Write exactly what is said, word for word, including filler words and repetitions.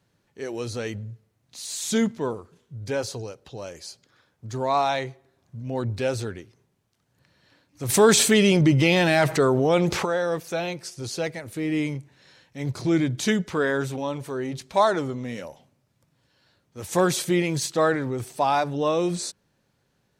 It was a super desolate place, dry, more deserty. The first feeding began after one prayer of thanks. The second feeding included two prayers, one for each part of the meal. The first feeding started with five loaves.